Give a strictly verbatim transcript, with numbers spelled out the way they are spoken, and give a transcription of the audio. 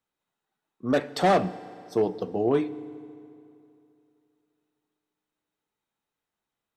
McTub, thought the boy.